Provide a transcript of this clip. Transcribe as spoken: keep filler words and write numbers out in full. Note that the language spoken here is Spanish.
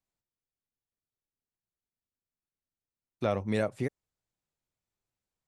Claro, mira, fíjate.